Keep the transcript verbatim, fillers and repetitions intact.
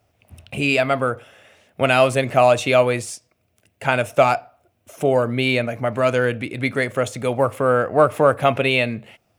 he, I remember when I was in college, he always kind of thought for me and like my brother, it'd be, it'd be great for us to go work for, work for a company and